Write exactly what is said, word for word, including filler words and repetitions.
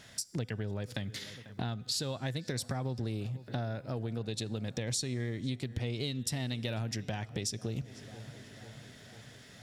like a real life thing. Um, so I think there's probably uh, a wingle digit limit there. So you're you could pay in ten and get one hundred back basically.